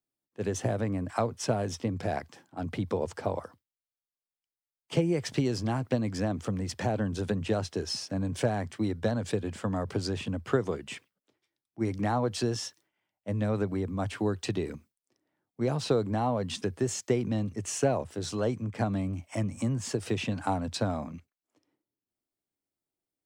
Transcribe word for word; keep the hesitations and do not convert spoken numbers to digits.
that is having an outsized impact on people of color. K E X P has not been exempt from these patterns of injustice, and in fact, we have benefited from our position of privilege. We acknowledge this and know that we have much work to do. We also acknowledge that this statement itself is late in coming and insufficient on its own.